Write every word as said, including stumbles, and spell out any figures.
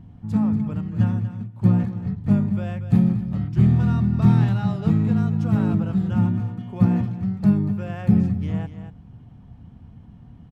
Talk, but I'm not quite perfect. I'll dream and I'll buy and I'll look and I'll try, but I'm not quite perfect. Yeah.